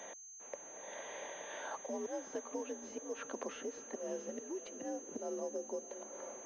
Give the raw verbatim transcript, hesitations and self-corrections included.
У нас закружит зимушка пушистая, заберу тебя на Новый год.